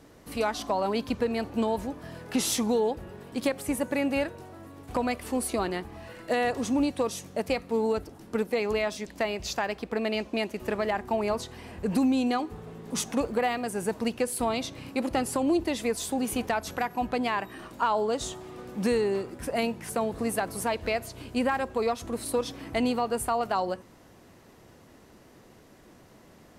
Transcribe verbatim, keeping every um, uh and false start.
Fio à escola é um equipamento novo que chegou e que é preciso aprender como é que funciona. Uh, os monitores, até pelo privilégio que têm de estar aqui permanentemente e de trabalhar com eles, dominam os programas, as aplicações e, portanto, são muitas vezes solicitados para acompanhar aulas de, em que são utilizados os iPads e dar apoio aos professores a nível da sala de aula.